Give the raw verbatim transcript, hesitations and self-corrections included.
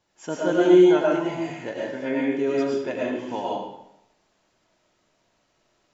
Certainly nothing that fairy tales prepared me for.